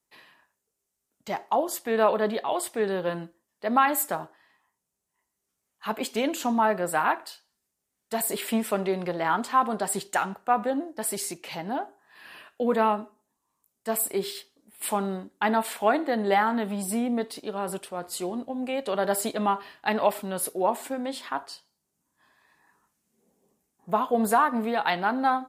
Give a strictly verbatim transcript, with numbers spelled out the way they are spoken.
Der Ausbilder oder die Ausbilderin, der Meister, habe ich denen schon mal gesagt, dass ich viel von denen gelernt habe und dass ich dankbar bin, dass ich sie kenne? Oder dass ich von einer Freundin lerne, wie sie mit ihrer Situation umgeht? Oder dass sie immer ein offenes Ohr für mich hat? Warum sagen wir einander,